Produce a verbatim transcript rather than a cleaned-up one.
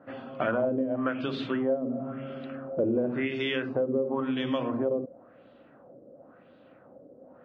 على نعمة الصيام التي هي سبب لمغفرة